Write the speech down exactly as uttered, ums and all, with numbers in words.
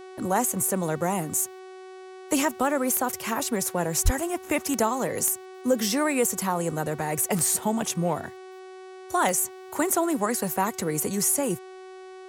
and less in similar brands. They have buttery soft cashmere sweaters starting at fifty dollars, luxurious Italian leather bags, and so much more. Plus, Quince only works with factories that use safe,